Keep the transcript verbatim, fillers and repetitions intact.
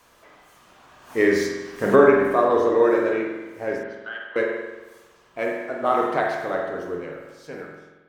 is converted, he follows the Lord, and then he has this banquet, and a lot of tax collectors were there, sinners.